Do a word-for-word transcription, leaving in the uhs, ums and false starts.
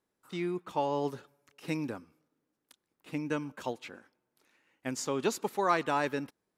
Matthew called kingdom, kingdom culture. And so just before I dive into